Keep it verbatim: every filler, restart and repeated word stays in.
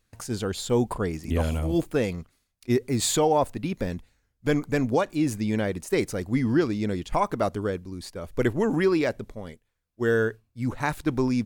taxes are so crazy, yeah, the whole thing is, is so off the deep end, then then what is the United States? Like, we really, you know, you talk about the red blue stuff, but if we're really at the point where you have to believe